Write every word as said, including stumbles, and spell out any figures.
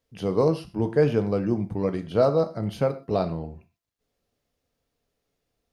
dos bloquegen la llum polaritzada en cert plànol.